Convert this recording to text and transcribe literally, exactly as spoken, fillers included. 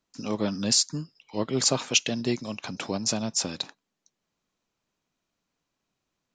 Organisten, Orgelsachverständigen und Kantoren seiner Zeit.